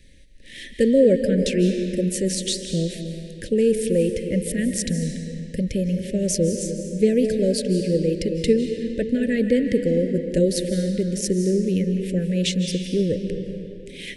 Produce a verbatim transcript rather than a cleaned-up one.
The lower country consists of clay slate and sandstone, containing fossils very closely related to, but not identical with those found in the Silurian formations of Europe.